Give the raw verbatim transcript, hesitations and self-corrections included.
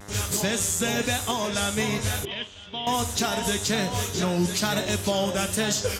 قصه به عالمی اثبات کرده که نوکر عبادتش